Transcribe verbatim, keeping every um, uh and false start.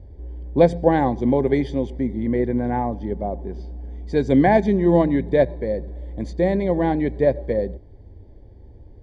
Les Brown's a motivational speaker. He made an analogy about this. He says, imagine you're on your deathbed, and standing around your deathbed